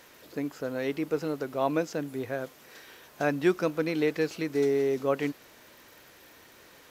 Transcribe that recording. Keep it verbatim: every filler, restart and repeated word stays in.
I think so, eighty percent of the garments, and we have. And Duke Company latestly they got in.